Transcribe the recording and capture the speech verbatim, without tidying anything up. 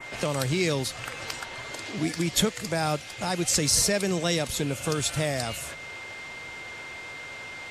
On our heels, we, we took about, I would say, seven layups in the first half.